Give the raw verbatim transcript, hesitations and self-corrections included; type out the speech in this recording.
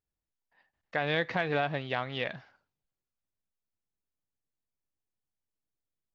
感觉看起来很养眼。